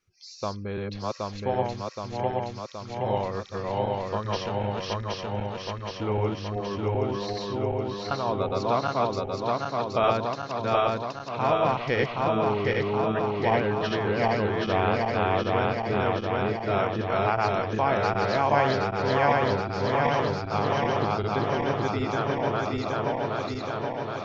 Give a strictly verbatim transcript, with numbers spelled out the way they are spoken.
Samere matamere matamere matamere function function flows flows and all that stuff all that stuff but that how okay how okay required to react that that when that you have fire fire fire